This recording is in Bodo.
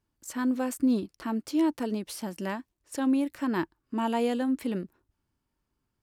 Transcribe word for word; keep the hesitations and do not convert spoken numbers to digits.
शानवासनि थामथि आथालनि फिसाज्ला शमीर खानआ मालयालम फिल्म